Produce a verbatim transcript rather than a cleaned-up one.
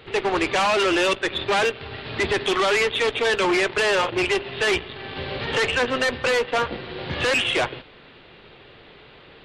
Este comunicado lo leo textual, dice Tuluá dieciocho de noviembre de dos mil dieciséis. Sexo es una empresa, Celsia,